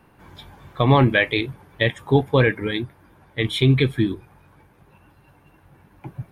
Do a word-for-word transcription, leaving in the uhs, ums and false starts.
Come on, Betty, let's go for a drink and sink a few.